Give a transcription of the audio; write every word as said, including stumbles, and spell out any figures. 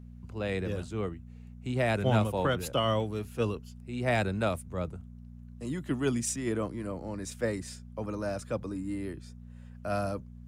played at yeah. Missouri. He had Former enough over prep there. Star over at Phillips. He had enough, brother. And you could really see it on, you know, on his face over the last couple of years. Uh,